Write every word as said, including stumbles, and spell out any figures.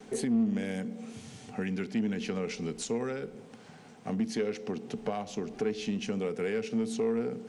Me rindërtimin e qendrave shëndetësore, ambicia është për të pasur treqind qendra të reja shëndetësore.